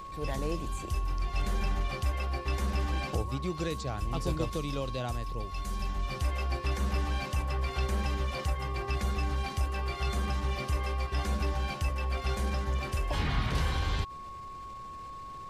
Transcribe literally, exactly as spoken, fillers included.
ale ediției. Ovidiu Grecea anunță a conductorilor de la metrou.